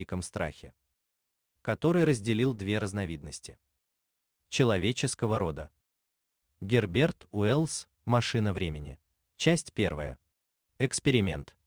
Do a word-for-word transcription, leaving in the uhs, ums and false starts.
диком страхе, который разделил две разновидности человеческого рода. Герберт Уэллс, «Машина времени». Часть первая. Эксперимент.